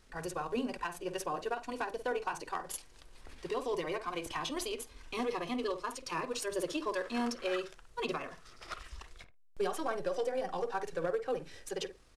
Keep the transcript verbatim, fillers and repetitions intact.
cards as well, bringing the capacity of this wallet to about twenty-five to thirty plastic cards. The billfold area accommodates cash and receipts, and we have a handy little plastic tag which serves as a key holder and a money divider. We also line the billfold area and all the pockets with a rubbery coating so that your